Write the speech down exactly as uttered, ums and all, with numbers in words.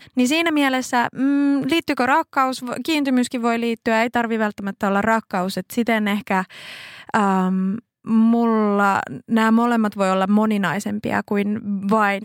Niin siinä mielessä, mm, liittyykö rakkaus, kiintymyskin voi liittyä, ei tarvitse välttämättä olla rakkaus, että siten ehkä ähm, mulla nämä molemmat voi olla moninaisempia kuin vain